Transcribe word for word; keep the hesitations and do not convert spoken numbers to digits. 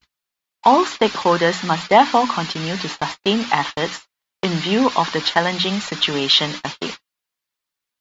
All stakeholders must therefore continue to sustain efforts in view of the challenging situation ahead.